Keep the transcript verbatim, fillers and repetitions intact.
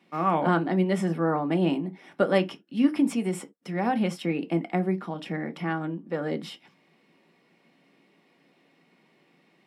Oh. Um, I mean, this is rural Maine, but like you can see this throughout history in every culture, town, village.